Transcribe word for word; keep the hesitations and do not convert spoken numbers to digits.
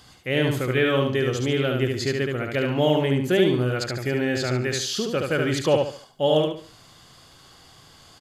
en febrero de dos mil diecisiete con aquel Morning Train, una de las canciones de su tercer disco, All